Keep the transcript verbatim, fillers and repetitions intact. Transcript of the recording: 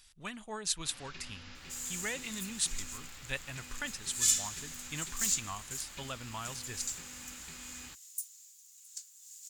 When Horace was fourteen, he read in a newspaper that an apprentice was wanted in a printing office eleven miles distant.